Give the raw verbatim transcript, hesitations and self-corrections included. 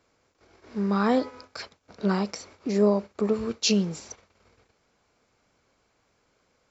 Mike likes your blue jeans.